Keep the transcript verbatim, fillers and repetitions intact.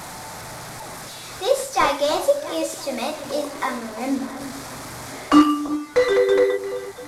This gigantic instrument is a marimba.